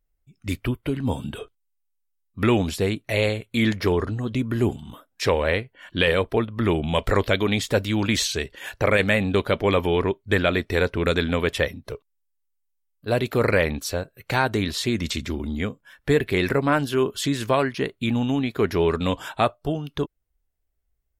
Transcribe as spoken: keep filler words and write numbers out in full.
di tutto il mondo. Bloomsday è il giorno di Bloom, cioè Leopold Bloom, protagonista di Ulisse, tremendo capolavoro della letteratura del Novecento. La ricorrenza cade il sedici giugno perché il romanzo si svolge in un unico giorno, appunto